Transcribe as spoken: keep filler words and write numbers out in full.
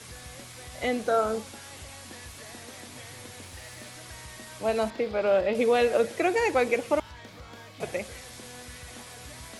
Entonces, bueno, sí, pero es igual, creo que de cualquier forma.